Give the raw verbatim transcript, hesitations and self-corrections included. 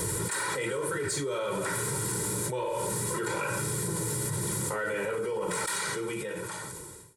Hey, don't forget to, um, well, you're fine. All right, man. Have a good one. Good weekend.